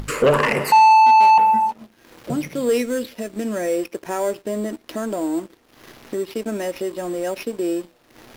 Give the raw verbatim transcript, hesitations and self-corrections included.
Right. Once the levers have been raised, the power's been turned on, you receive a message on the L C D